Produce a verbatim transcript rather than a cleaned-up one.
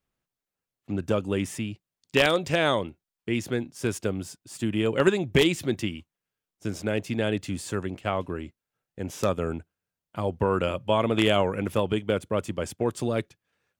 from the Doug Lacey Downtown Basement Systems Studio. Everything basement-y since nineteen ninety-two, serving Calgary and Southern Alberta. Bottom of the hour, N F L Big Bets brought to you by Sports Select.